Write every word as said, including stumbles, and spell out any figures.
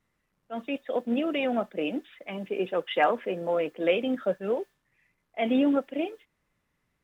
Dan ziet ze opnieuw de jonge prins en ze is ook zelf in mooie kleding gehuld. En die jonge prins